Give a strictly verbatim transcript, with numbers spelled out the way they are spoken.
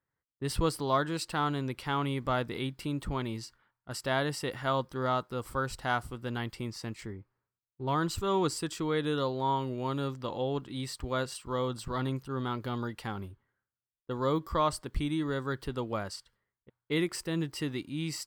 This was the largest town in the county by the eighteen twenties, a status it held throughout the first half of the nineteenth century. Lawrenceville was situated along one of the old east-west roads running through Montgomery County. The road crossed the Petey River to the west. It extended to the east